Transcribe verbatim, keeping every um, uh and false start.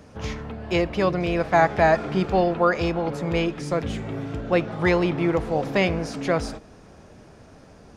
It appealed to me the fact that people were able to make such like really beautiful things just